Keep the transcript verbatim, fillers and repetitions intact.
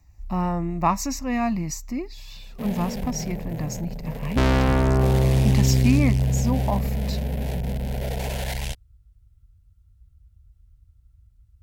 Ähm, was ist realistisch und was passiert, wenn das nicht erreicht wird? Und das fehlt so oft.